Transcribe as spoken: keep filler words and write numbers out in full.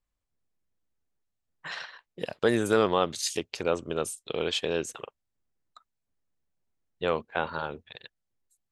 Ya ben izlemem abi, çilek, kiraz, biraz öyle şeyler izlemem. Yok ha abi.